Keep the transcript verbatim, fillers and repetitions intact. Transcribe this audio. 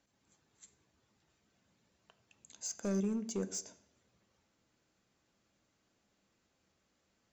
скайрим текст